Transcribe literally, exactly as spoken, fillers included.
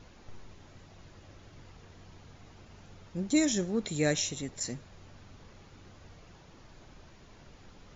где живут ящерицы?